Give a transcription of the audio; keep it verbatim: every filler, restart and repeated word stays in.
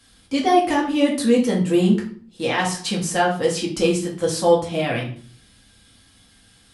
"Did I come here to eat and drink?" he asked himself as he tasted the salt herring.